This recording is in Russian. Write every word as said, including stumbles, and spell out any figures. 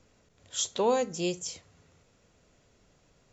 что одеть